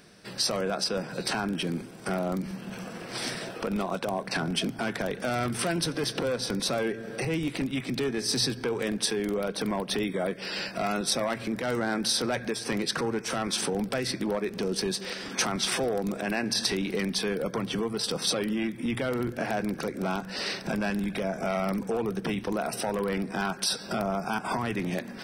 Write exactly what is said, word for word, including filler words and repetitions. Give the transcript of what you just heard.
Sorry, that's a, a tangent, um, but not a dark tangent. Okay, um, friends of this person. So here you can you can do this. This is built into uh, to Maltego. Uh, so I can go around, select this thing. It's called a transform. Basically, what it does is transform an entity into a bunch of other stuff. So you you go ahead and click that, and then you get um, all of the people that are following at uh, at hiding it.